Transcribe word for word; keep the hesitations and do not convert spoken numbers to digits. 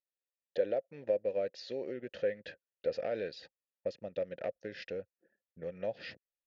Der Lappen war bereits so ölgetränkt, dass alles, was man damit abwischte, nur noch